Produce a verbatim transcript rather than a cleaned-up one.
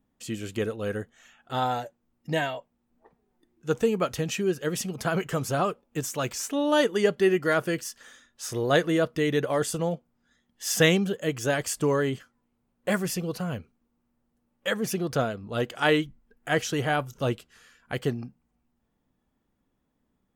So you just get it later. Uh, now, the thing about Tenchu is every single time it comes out, it's like slightly updated graphics, slightly updated arsenal, same exact story every single time. Every single time. Like, I actually have, like, I can